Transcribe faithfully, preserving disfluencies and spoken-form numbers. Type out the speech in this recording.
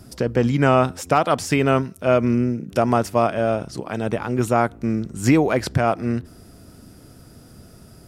der Berliner Startup-Szene. Ähm, damals war er so einer der angesagten S E O-Experten.